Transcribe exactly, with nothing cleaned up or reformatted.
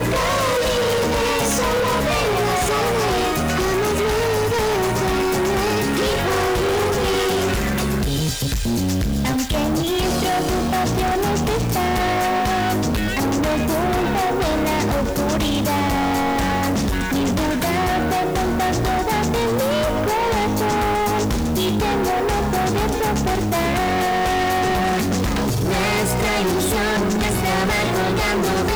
Nuestra ilusión ya estaba colgando de